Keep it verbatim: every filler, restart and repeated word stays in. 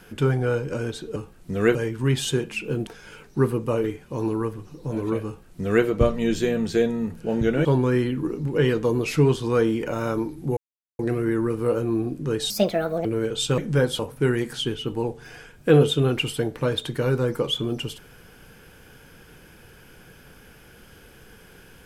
Doing a, a, a, the riv- a research in River Bay on the river. On okay. the river. And the Riverboat Museum's in Wanganui? On the yeah, on the shores of the um, Wanganui River in the centre of Wanganui itself. That's very accessible, and it's an interesting place to go. They've got some interesting